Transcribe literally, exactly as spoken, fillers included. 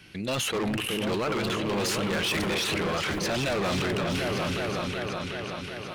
Bundan sorumlu tutuyorlar ve turnuvasını gerçekleştiriyorlar. Sen nereden duydun?